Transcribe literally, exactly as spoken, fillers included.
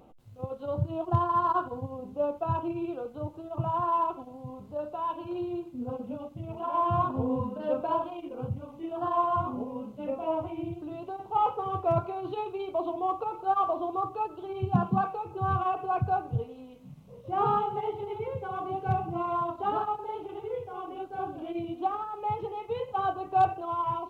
L'autre jour sur la route de Paris, l'autre jour sur la route de Paris, l'autre jour sur la route de Paris, l'autre jour sur la route de Paris. Plus de trois cents coqs je vis, bonjour mon coq noir, bonjour mon coq gris, à toi coq noir, à toi coq gris. Jamais je n'ai vu tant de coqs noirs, jamais je n'ai vu tant de coqs gris, jamais je n'ai vu tant de coqs noirs.